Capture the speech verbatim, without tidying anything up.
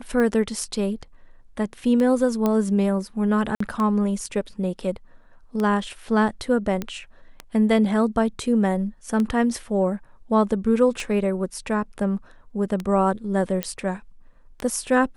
further to state that females as well as males were not uncommonly stripped naked, lashed flat to a bench, and then held by two men, sometimes four, while the brutal trader would strap them with a broad leather strap. The strap